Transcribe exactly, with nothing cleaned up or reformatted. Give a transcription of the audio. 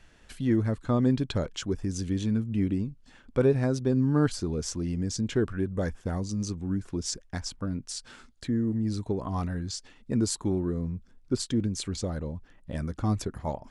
Few have come into touch with his vision of beauty, but it has been mercilessly misinterpreted by thousands of ruthless aspirants to musical honors in the schoolroom, the students' recital, and the concert hall.